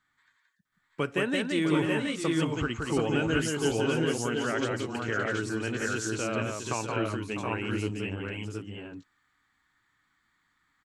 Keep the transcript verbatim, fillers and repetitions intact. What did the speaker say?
But then, but then they do they then they something do pretty cool. And then there's, there's, there's a little bit more interactions with the characters, and then it's just uh, Tom Cruise being rains at the end.